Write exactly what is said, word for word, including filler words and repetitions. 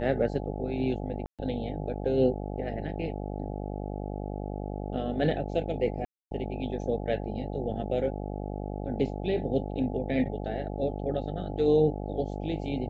है, वैसे तो कोई उसमें दिक्कत नहीं है, बट क्या है ना कि अ, मैंने अक्सर कर देखा है इस तरीके की जो शॉप रहती हैं, तो वहाँ पर डिस्प्ले बहुत इम्पोर्टेंट होता है, और थोड़ा सा ना जो कॉस्टली चीज़